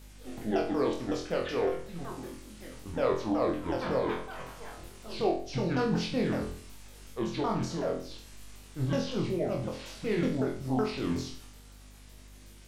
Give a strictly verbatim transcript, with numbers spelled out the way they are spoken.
跳跳跳跳，跳跳跳跳，so so understand as John says, this is one of the favorite verses